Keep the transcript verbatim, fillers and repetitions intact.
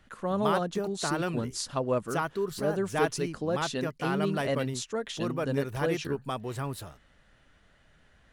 Chronological sequence, however, rather fits a collection aiming at instruction than at pleasure.